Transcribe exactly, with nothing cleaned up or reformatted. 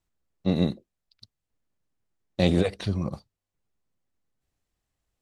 Mm, mm. Exactement.